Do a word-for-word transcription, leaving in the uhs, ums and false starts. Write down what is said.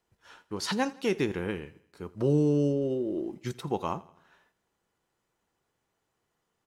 요 사냥개들을 그 모 유튜버가